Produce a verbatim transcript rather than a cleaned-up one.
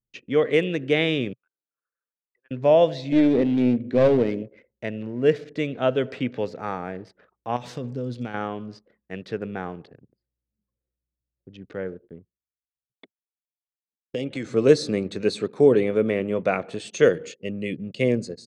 You're in the game. It involves you and me going and lifting other people's eyes off of those mounds and to the mountains. Would you pray with me? Thank you for listening to this recording of Emmanuel Baptist Church in Newton, Kansas.